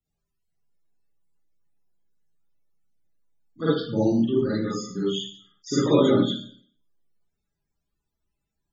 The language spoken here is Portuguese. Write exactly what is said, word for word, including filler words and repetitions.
Muito bom, tudo bem, graças a Deus. Você fala de onde?